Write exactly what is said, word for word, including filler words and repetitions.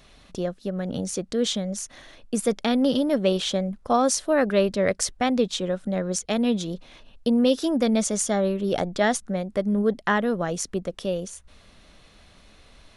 of human institutions is that any innovation calls for a greater expenditure of nervous energy in making the necessary readjustment than would otherwise be the case.